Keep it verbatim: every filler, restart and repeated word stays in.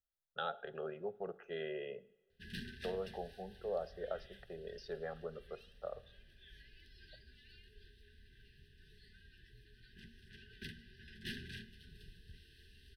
Nada, te lo digo porque todo en conjunto hace, hace que se vean buenos resultados.